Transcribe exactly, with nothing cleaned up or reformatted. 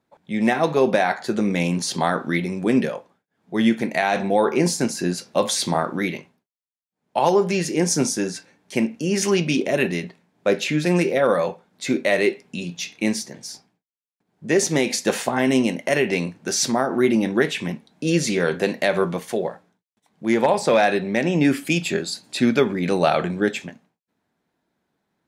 You now go back to the main Smart Reading window, where you can add more instances of Smart Reading. All of these instances can easily be edited by choosing the arrow to edit each instance. This makes defining and editing the Smart Reading enrichment easier than ever before. We have also added many new features to the Read Aloud enrichment.